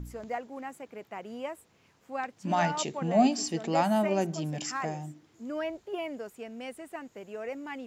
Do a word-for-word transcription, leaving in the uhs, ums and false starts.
Мальчик мой, Светлана Владимирская.